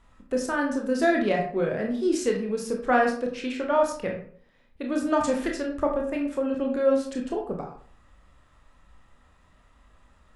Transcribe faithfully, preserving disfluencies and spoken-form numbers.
the signs of the zodiac were, and he said he was surprised that she should ask him. It was not a fit and proper thing for little girls to talk about.